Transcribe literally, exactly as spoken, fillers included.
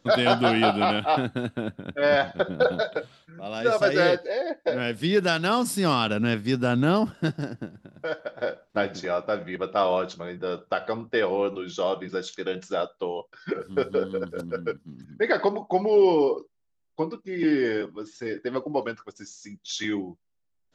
Não tenha doído, né? É. Falar não, isso aí. É, é... Não é vida, não, senhora? Não é vida, não? Tadinha, ela tá viva, tá ótima. Ainda tacando terror nos jovens aspirantes a ator. Vem cá, como, como. Quando que você. Teve algum momento que você se sentiu